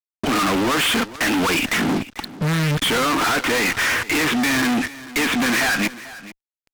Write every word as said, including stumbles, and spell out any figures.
We're going to worship and wait. So I tell you, it's been it's been happening.